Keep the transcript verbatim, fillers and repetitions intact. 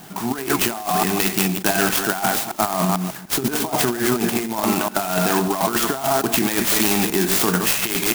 great job in making better straps. Um, so this watch originally came on uh, their rubber strap, which you may have seen is sort of shaped